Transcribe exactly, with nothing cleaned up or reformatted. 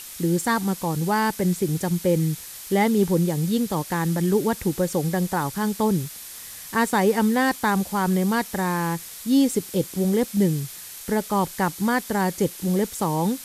หรือทราบมาก่อนว่าเป็นสิ่งจำเป็นและมีผลอย่างยิ่งต่อการบรรลุวัตถุประสงค์ดังกล่าวข้างต้นอาศัยอำนาจตามความในมาตรายี่สิบเอ็ดวงเล็บหนึ่งประกอบกับมาตราเจ็ดวงเล็บสอง